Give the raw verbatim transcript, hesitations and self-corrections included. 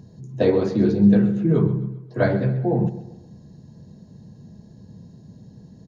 They was using their flute to write a poem.